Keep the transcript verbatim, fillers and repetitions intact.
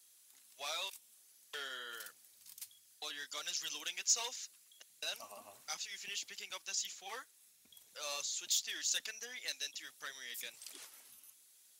while your while your gun is reloading itself, then uh-huh. after you finish picking up the C four, uh, switch to your secondary and then to your primary again.